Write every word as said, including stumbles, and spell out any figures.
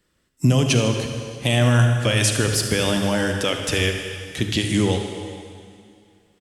No joke, hammer, vice grips, baling wire, duct tape could get Yule.